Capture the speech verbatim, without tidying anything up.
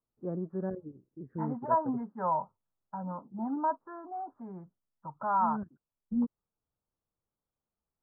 やりづらい雰やりづらいん囲気だったり。ですよ。あの、年末年始とか、うん。うん。